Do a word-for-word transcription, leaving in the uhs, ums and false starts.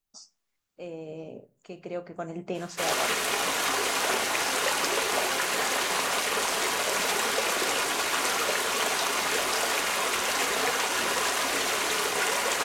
eh, que creo que con el té no se da tanto.